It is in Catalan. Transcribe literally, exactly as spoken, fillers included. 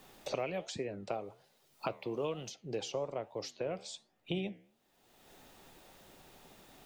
Austràlia Occidental, a turons de sorra costers i